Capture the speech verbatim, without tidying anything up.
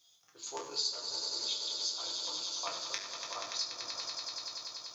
Before the sun had reached its high point, five hundred fires